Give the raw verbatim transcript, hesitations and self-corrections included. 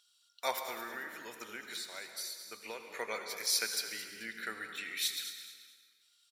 After the removal of the leukocytes, the blood product is said to be leukoreduced.